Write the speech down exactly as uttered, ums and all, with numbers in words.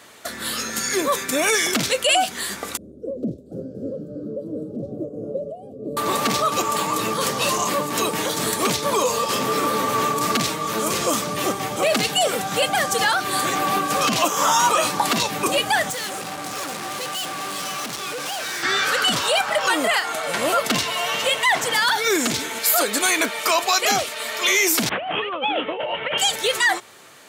Vicky! Hey, Vicky! என்னாச்சுடா? என்னாச்சு? Vicky! Vicky, ஏன் இப்படி பண்ற? என்னாச்சுடா? சஞ்சனா, என்ன காப்பாத்து ப்ளீஸ். Vicky, என்ன?